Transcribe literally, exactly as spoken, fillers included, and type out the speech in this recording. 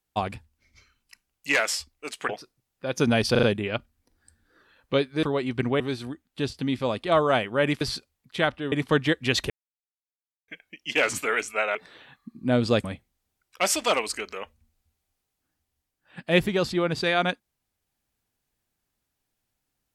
dog. Yes, that's pretty. That's, that's a nice idea. But for what you've been waiting was just to me feel like, all right, ready for this chapter, ready for Jer- just kidding. Yes, there is that. And I was like, I still thought it was good though. Anything else you want to say on it?